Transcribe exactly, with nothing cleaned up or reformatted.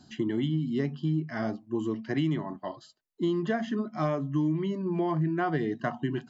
چینایی یکی از بزرگترین آنهاست. این جشن از دومین ماه نو تقویم